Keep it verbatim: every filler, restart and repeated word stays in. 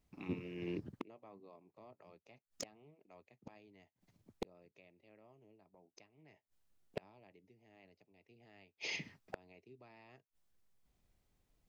Ừm, nó bao gồm có đồi cát trắng, đồi cát bay nè, rồi kèm theo đó nữa là bầu trắng nè. Đó là điểm thứ hai là trong ngày thứ Hai. Và ngày thứ Ba á